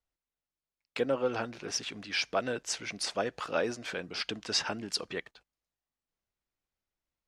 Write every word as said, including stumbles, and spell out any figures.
Generell handelt es sich um die Spanne zwischen zwei Preisen für ein bestimmtes Handelsobjekt.